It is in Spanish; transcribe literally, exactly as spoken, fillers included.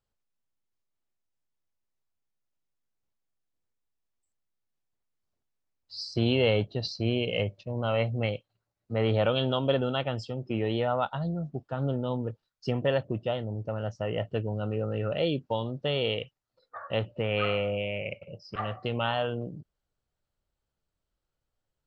Sí, de hecho, sí. De hecho, una vez me, me dijeron el nombre de una canción que yo llevaba años buscando el nombre. Siempre la escuchaba y nunca me la sabía hasta que un amigo me dijo, hey, ponte, este, si no estoy mal,